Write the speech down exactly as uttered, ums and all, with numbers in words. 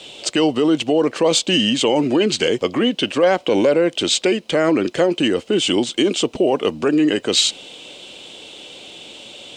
Catskill Village Board of Trustees on Wednesday agreed to draft a letter to state, town, and county officials in support of bringing a